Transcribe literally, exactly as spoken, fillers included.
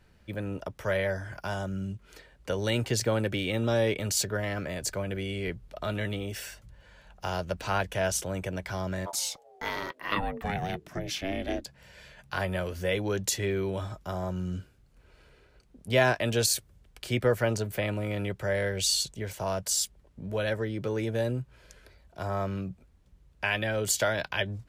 even a prayer. Um, the link is going to be in my Instagram, and it's going to be underneath uh, the podcast link in the comments. Uh, I would greatly appreciate it. I know they would too. Um, yeah, and just keep our friends and family in your prayers, your thoughts, whatever you believe in. Um, I know start, I'm